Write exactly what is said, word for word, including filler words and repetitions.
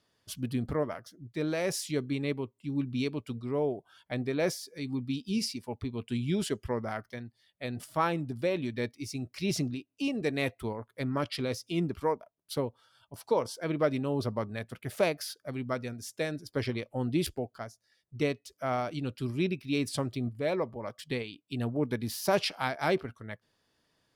between products, the less you're being able, you will be able to grow, and the less it will be easy for people to use your product and and find the value that is increasingly in the network and much less in the product. So, of course, everybody knows about network effects. Everybody understands, especially on this podcast, that uh, you know to really create something valuable today in a world that is such hyper-connected,